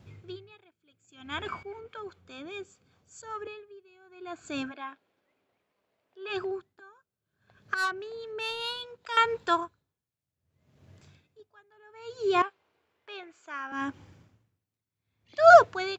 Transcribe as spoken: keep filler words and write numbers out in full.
vine a reflexionar junto a ustedes sobre el video de la cebra. ¿Les gustó? A mí me encantó. Y cuando lo veía, pensaba, todo puede